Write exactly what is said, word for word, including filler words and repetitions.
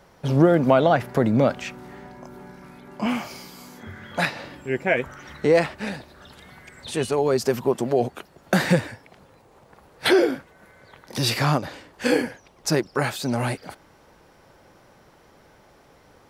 It's ruined my life, pretty much. You okay? Yeah. It's just always difficult to walk. Because you can't take breaths in the right